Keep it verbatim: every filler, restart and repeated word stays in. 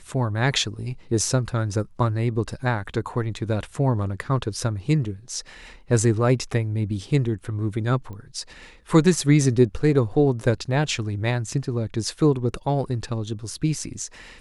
form actually is sometimes unable to act according to that form on account of some hindrance, as a light thing may be hindered from moving upwards. For this reason did Plato hold that naturally man's intellect is filled with all intelligible species,